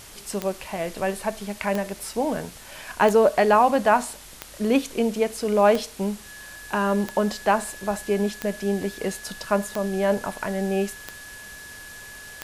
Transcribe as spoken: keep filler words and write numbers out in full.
dich zurückhält, weil es hat dich ja keiner gezwungen. Also erlaube das Licht in dir zu leuchten ähm, und das, was dir nicht mehr dienlich ist, zu transformieren auf eine nächste